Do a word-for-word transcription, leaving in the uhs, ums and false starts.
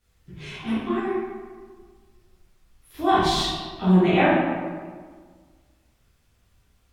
and are flush on the air.